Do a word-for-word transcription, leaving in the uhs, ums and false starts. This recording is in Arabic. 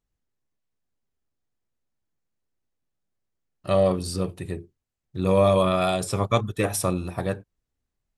اه بالظبط كده. اللي هو صفقات بتحصل حاجات.